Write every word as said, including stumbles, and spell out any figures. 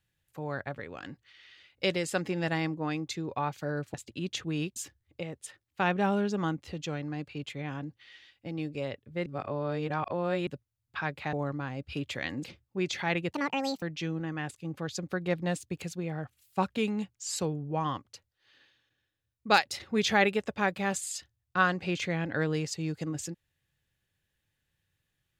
for everyone. It is something that I am going to offer each week. It's five dollars a month to join my Patreon, and you get video the podcast for my patrons. We try to get them out early for June. I'm asking for some forgiveness because we are fucking swamped. But we try to get the podcasts on Patreon early so you can listen.